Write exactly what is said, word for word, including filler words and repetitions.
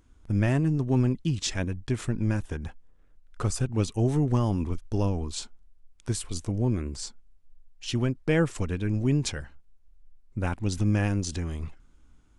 The man and the woman each had a different method. Cosette was overwhelmed with blows. This was the woman's. She went barefooted in winter. That was the man's doing.